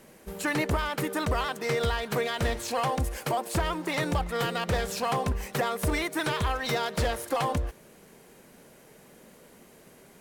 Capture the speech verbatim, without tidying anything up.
Trini party till broad daylight, bring a next round. Pop champagne bottle and a best round. Y'all sweet in a area, just come.